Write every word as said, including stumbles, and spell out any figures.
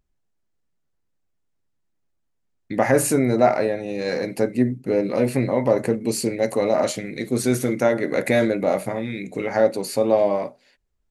بحس ان لا، يعني انت تجيب الايفون او بعد كده تبص الماك ولا لا، عشان الايكو سيستم بتاعك يبقى كامل بقى، فاهم؟ كل حاجه توصلها